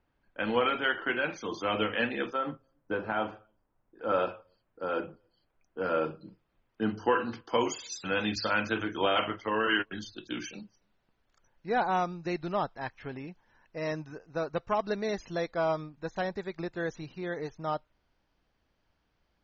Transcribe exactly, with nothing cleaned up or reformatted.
And what are their credentials? Are there any of them that have uh, uh, uh, important posts in any scientific laboratory or institution? Yeah, um, they do not, actually. And the the problem is, like, um, the scientific literacy here is not